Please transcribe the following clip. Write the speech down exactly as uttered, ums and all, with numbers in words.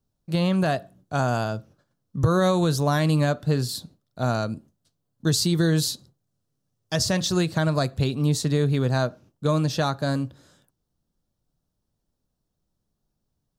game that uh, Burrow was lining up his um, receivers essentially kind of like Peyton used to do. He would have go in the shotgun,